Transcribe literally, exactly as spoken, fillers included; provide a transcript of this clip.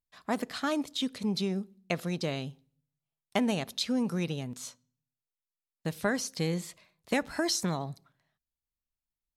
are the kind that you can do every day, and they have two ingredients. The first is they're personal.